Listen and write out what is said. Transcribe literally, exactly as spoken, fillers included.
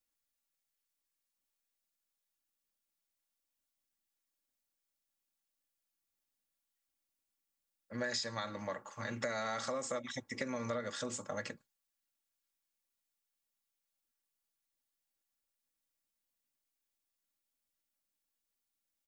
ماشي يا معلم ماركو، انت خلاص انا خدت كلمة من راجل، خلصت على كده.